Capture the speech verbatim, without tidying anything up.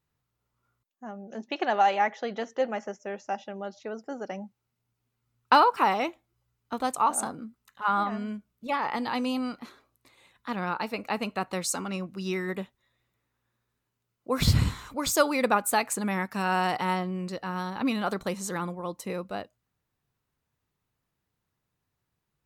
Um, and speaking of, I actually just did my sister's session when she was visiting. Oh, okay. Oh, that's awesome. So, um, yeah. yeah, and I mean, I don't know. I think I think that there's so many weird. We're we're so weird about sex in America, and uh, I mean in other places around the world too. But